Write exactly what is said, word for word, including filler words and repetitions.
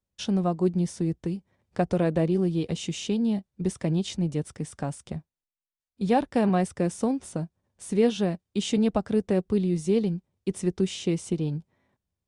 новогодней суеты, которая дарила ей ощущение бесконечной детской сказки. Яркое майское солнце, свежая, еще не покрытая пылью зелень и цветущая сирень